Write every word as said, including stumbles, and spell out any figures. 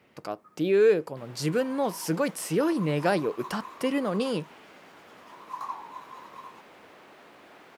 とかっていうこの自分のすごい強い願いを歌ってるのに